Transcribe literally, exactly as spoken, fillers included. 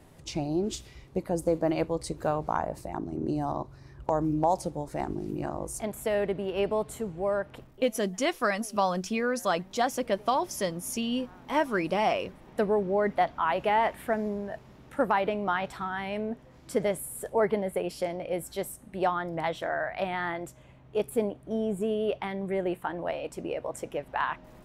changed because they've been able to go buy a family meal or multiple family meals. And so to be able to work... It's a difference volunteers like Jessica Tholfsen see every day. The reward that I get from providing my time to this organization is just beyond measure, and it's an easy and really fun way to be able to give back.